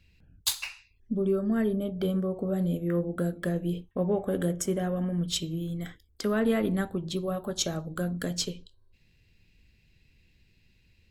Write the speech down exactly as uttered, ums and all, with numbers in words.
Buli omu alina eddembe okuba n'ebyobugagga bye oba okwegattira awamu mu kibiina. Tewali alina kuggyibwako kya bugagga kye.